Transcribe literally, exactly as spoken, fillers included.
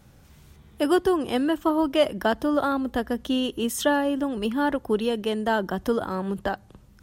އެގޮތުން އެންމެ ފަހުގެ ގަތުލު އާންމުތަކަކީ އިސްރާއީލުން މިހާރު ކުރިއަށް ގެންދާ ގަތުލު އާންމުތައް